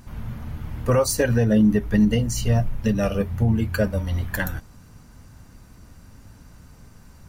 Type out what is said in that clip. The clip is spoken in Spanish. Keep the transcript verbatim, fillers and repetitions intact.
Prócer de la Independencia de la República Dominicana.